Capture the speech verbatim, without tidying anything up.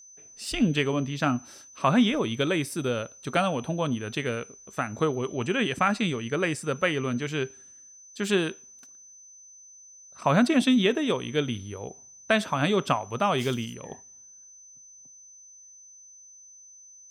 性这个问题上好像也有一个类似的，就刚才我通过你的这个反馈，我我觉得也发现有一个类似的悖论，就是就是好像健身也得有一个理由，但是好像又找不到一个理由。